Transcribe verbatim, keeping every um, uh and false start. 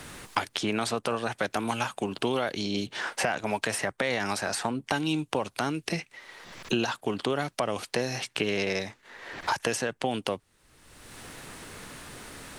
Aquí nosotros respetamos las culturas y, o sea, como que se apegan, o sea, son tan importantes las culturas para ustedes que hasta ese punto